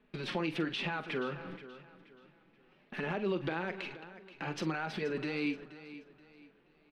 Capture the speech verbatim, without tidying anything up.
the twenty-third chapter, and I had to look back. I had someone ask me the other day,